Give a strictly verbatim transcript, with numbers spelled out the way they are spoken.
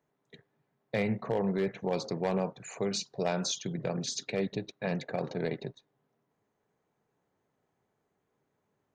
Einkorn wheat was the one of the first plants to be domesticated and cultivated.